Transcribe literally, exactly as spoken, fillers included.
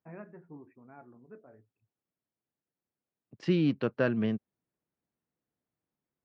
ganas de solucionarlo, ¿no te parece? Sí, totalmente.